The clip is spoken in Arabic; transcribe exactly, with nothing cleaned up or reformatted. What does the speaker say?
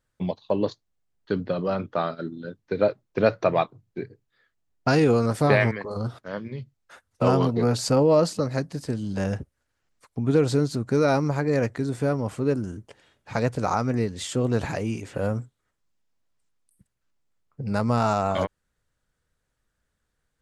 لما تخلص تبدأ بقى انت على- تر- ترتب على ايوه انا فاهمك تعمل، فاهمني؟ هو فاهمك كده. بس هو اصلا حتة ال الكمبيوتر ساينس وكده اهم حاجة يركزوا فيها المفروض ال- الحاجات العملي للشغل الحقيقي فاهم. انما اه